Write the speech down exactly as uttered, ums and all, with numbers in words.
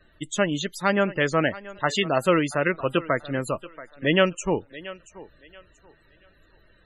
이천이십사 년 대선에 다시 나설 의사를 거듭 밝히면서 내년 초